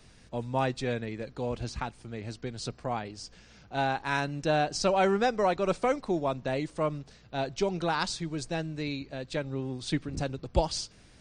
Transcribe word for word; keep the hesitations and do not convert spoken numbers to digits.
on my journey that God has had for me has been a surprise. Uh, and uh, so I remember I got a phone call one day from uh, John Glass, who was then the uh, general superintendent, the boss